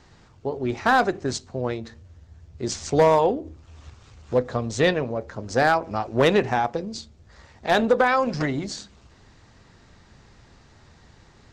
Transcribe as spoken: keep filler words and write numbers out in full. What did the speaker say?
What we have at this point is flow, what comes in and what comes out, not when it happens, and the boundaries